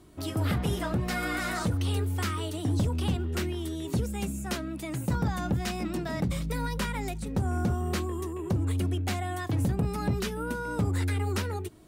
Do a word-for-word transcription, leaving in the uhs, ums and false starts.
You happy or not? You can't fight it, you can't breathe. You say something so loving, but now I gotta let you go. You'll be better off in someone new. I don't wanna be